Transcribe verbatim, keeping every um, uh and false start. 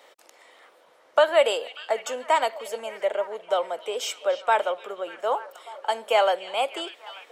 Pagaré adjuntant acusament de rebut del mateix per part del proveïdor en què l'admeti